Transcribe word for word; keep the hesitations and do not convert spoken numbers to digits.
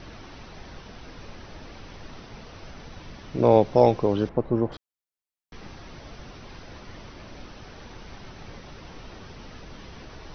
Non, pas encore, j'ai pas toujours.